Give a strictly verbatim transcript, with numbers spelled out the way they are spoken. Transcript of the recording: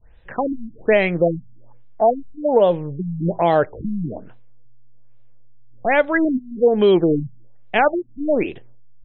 come saying that all of them are canon. Every Marvel movie ever made